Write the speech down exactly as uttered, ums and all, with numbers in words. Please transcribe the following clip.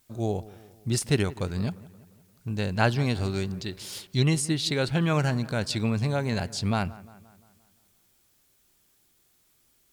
미스테리였거든요. 근데 나중에 저도 이제 유니스 씨가 설명을 하니까 지금은 생각이 났지만